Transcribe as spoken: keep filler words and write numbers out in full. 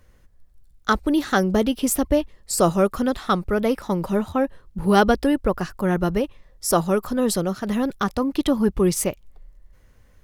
আপুনি সাংবাদিক হিচাপে চহৰখনত সাম্প্ৰদায়িক সংঘৰ্ষৰ ভুৱা বাতৰি প্ৰকাশ কৰাৰ বাবে চহৰখনৰ জনসাধাৰণ আতংকিত হৈ পৰিছে।